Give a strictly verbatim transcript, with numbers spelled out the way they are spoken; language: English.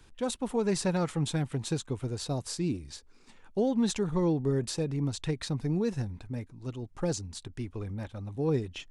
Just before they set out from San Francisco for the South Seas, old Mister Hurlbird said he must take something with him to make little presents to people he met on the voyage.